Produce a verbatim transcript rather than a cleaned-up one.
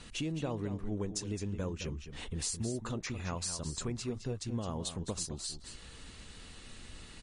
Gian Dalrymple went to live in Belgium, in a small country house some twenty or thirty miles from Brussels.